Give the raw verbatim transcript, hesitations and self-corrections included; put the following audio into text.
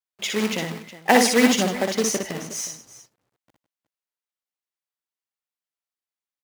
region as regional participants.